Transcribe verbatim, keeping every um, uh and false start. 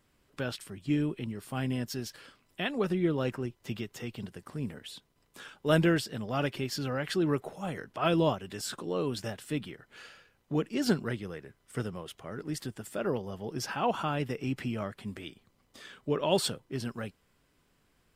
best for you and your finances, and whether you're likely to get taken to the cleaners. Lenders, in a lot of cases, are actually required by law to disclose that figure. What isn't regulated, for the most part, at least at the federal level, is how high the A P R can be. What also isn't regulated